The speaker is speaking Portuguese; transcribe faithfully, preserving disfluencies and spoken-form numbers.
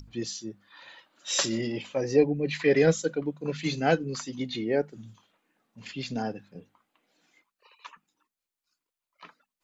ver se, se fazia alguma diferença. Acabou que eu não fiz nada, não segui dieta, não, não fiz nada, cara.